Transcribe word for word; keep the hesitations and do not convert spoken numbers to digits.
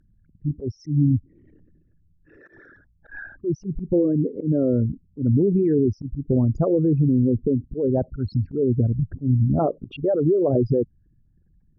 people see they see people in, in a in a movie, or they see people on television, and they think, boy, that person's really got to be cleaning up. But you got to realize that